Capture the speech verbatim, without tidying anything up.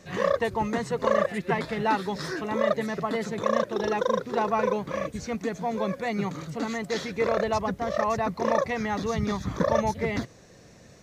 Te convence con el freestyle que largo, solamente me parece que en esto de la cultura valgo y siempre pongo empeño, solamente si quiero de la batalla ahora como que me adueño, como que...